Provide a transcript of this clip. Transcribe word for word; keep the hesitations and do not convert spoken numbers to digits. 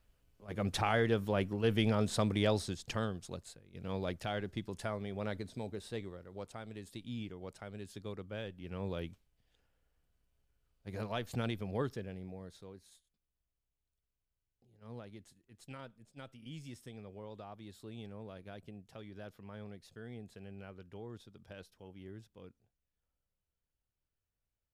Like, I'm tired of, like, living on somebody else's terms, let's say, you know, like, tired of people telling me when I can smoke a cigarette or what time it is to eat or what time it is to go to bed, you know, like, like, life's not even worth it anymore. So it's, you know, like, it's, it's not, it's not the easiest thing in the world, obviously, you know, like, I can tell you that from my own experience and in and out of the doors for the past twelve years, but